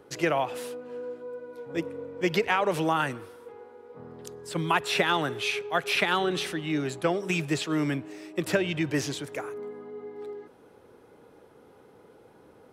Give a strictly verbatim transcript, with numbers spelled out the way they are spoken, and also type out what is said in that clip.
get off. They, they get out of line. So my challenge, our challenge for you is don't leave this room and, until you do business with God.